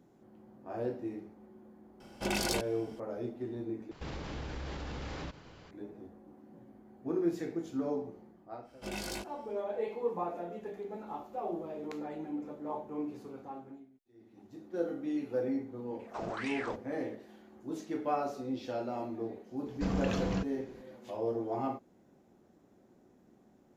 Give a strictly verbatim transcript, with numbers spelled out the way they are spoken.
आए थे, वो पढ़ाई के लिए निकले थे, उनमें से कुछ लोग आकर। अब एक और बात, अभी तकरीबन हफ्ता हुआ है लोलाई में, मतलब लॉकडाउन की सूरत हाल बनी। जितने भी गरीब लोग हैं उसके पास इंशाल्लाह हम लोग खुद भी कर सकते और वहाँ